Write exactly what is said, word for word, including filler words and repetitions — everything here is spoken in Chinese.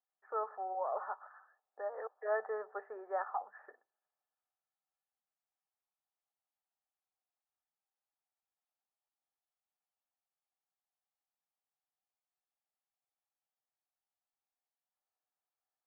说服我了。对，我觉得这不是一件好事。